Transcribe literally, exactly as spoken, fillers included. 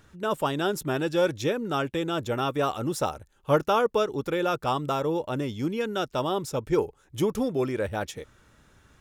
ના finance manager જેમ નાલ્ટેના જણાવ્યા અનુસાર, હડતાળ પર ઉતરેલા કામદારો અને યુનિયનના તમામ સભ્યો જૂઠું બોલી રહ્યા છે.